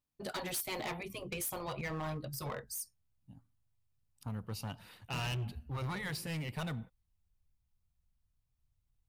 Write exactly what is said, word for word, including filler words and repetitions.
to understand everything based on what your mind absorbs. Yeah, one hundred percent. And with what you're saying, it kind of